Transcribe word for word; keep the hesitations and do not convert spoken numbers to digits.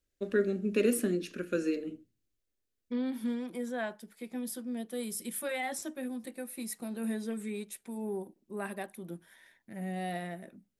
Uma pergunta interessante para fazer, né? Uhum, exato. Por que que eu me submeto a isso? E foi essa pergunta que eu fiz quando eu resolvi, tipo, largar tudo. É,